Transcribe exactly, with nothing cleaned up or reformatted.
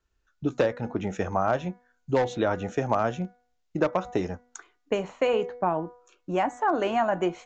do técnico de enfermagem, do auxiliar de enfermagem e da parteira. Perfeito, Paulo. E essa lei, ela define